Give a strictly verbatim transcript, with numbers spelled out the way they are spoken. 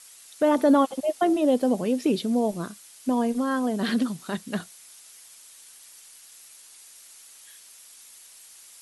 เวลาจะนอนยังไม่ค่อยมีเลยจะบอกว่ายี่สิบสี่ชั่วโมงอะน้อยมากเลยนะต่อวันนะ